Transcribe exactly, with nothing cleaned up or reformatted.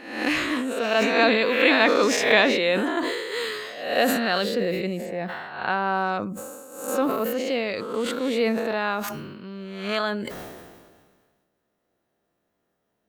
Radikál je úprimná koučka žien. To je najlepšia definícia. A som v podstate koučkou žien, ktorá nielen